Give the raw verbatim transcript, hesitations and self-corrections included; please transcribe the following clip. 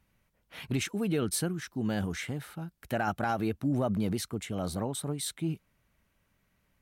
Když uviděl dcerušku mého šéfa, která právě půvabně vyskočila z Rolls Royceky,